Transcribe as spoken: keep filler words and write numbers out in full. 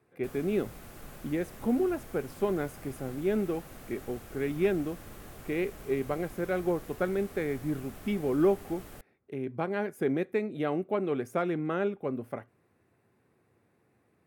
que he tenido. Y es como las personas que sabiendo que, o creyendo que eh, van a hacer algo totalmente disruptivo, loco, eh, van a, se meten y aun cuando les sale mal, cuando fracasan,